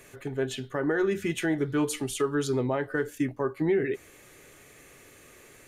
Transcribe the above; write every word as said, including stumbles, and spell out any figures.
convention primarily featuring the builds from servers in the Minecraft theme park community.